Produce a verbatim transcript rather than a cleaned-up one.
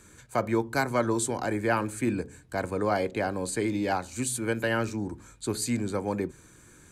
Fabio Carvalho sont arrivés en file. Carvalho a été annoncé il y a juste vingt et un jours, sauf si nous avons des